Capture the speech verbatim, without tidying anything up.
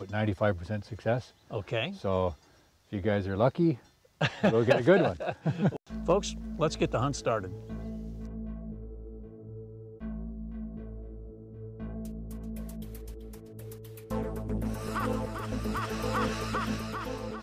ninety-five percent success. Okay. So if you guys are lucky, we'll get a good one. Folks, let's get the hunt started.